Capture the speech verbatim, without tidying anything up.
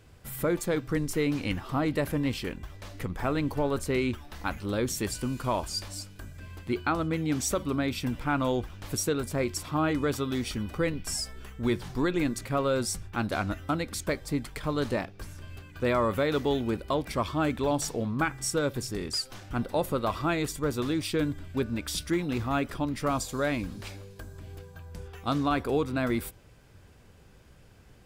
Photo printing in high definition, compelling quality at low system costs. The aluminium sublimation panel facilitates high-resolution prints with brilliant colours and an unexpected colour depth. They are available with ultra-high gloss or matte surfaces and offer the highest resolution with an extremely high contrast range. Unlike ordinary